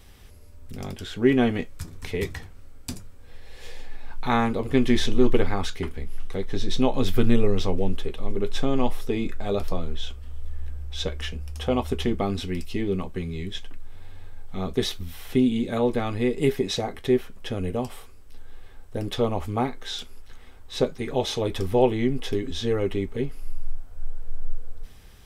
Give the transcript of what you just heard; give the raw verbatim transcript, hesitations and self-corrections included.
Now I'll just rename it Kick, and I'm going to do a little bit of housekeeping, okay, because it's not as vanilla as I wanted. I'm going to turn off the L F Os section, turn off the two bands of E Q, they're not being used. Uh, this V E L down here, if it's active, turn it off. Then turn off max, set the oscillator volume to zero D B.